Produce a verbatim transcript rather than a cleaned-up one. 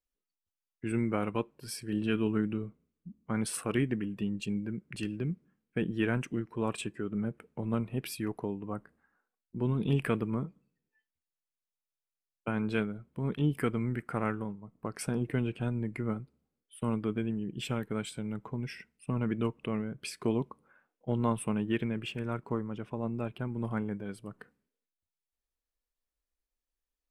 Yüzüm berbattı, sivilce doluydu. Hani sarıydı bildiğin cildim, cildim ve iğrenç uykular çekiyordum hep. Onların hepsi yok oldu bak. Bunun ilk adımı bence de. Bunun ilk adımı bir kararlı olmak. Bak sen ilk önce kendine güven. Sonra da dediğim gibi iş arkadaşlarına konuş. Sonra bir doktor ve psikolog. Ondan sonra yerine bir şeyler koymaca falan derken bunu hallederiz bak.